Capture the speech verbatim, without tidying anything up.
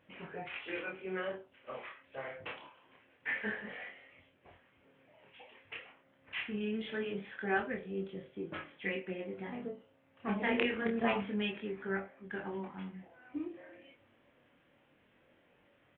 Okay. Do you have a few minutes? Oh, sorry. Do you usually scrub, or do you just do straight betadine? I thought it was going to make you grow, go, um... Hmm?